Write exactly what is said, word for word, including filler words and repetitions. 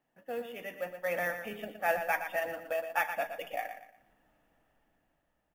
associated with greater patient satisfaction with access to care.